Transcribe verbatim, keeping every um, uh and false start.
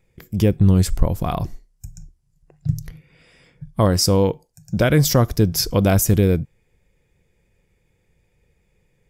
get noise profile. All right, so that instructed Audacity that